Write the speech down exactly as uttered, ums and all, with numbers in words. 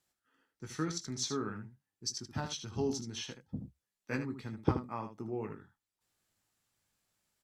The first concern is to patch the holes in the ship, then we can pump out the water.